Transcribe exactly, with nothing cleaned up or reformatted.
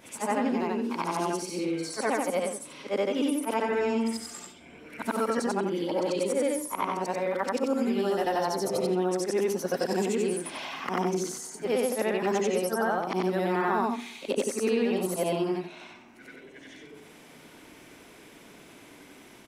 allowing to services that these librarians focus on the ages and very particularly with the between groups of the countries, and this very country as well, and we're now experiencing